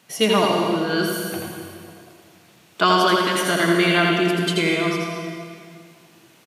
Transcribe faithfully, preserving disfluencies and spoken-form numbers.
See how old it is? Dolls like this that are made out of these materials.